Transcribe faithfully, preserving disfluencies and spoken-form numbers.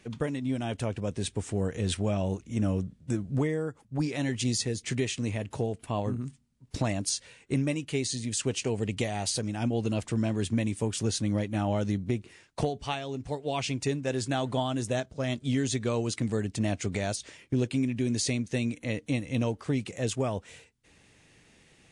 Brendan, you and I have talked about this before as well. You know, the, where We Energies has traditionally had coal-powered mm-hmm. plants. In many cases, you've switched over to gas. I mean, I'm old enough to remember, as many folks listening right now are, the big coal pile in Port Washington that is now gone, as that plant years ago was converted to natural gas. You're looking into doing the same thing in, in Oak Creek as well.